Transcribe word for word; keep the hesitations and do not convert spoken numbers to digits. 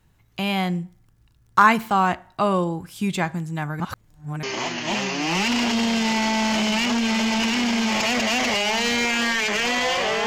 And I thought, oh, Hugh Jackman's never going to want to.